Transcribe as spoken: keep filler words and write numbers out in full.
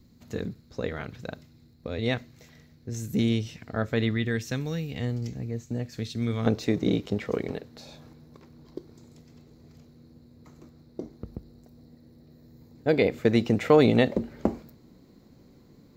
to play around with that. But yeah, this is the R F I D reader assembly, and I guess next we should move on to the control unit. Okay, for the control unit,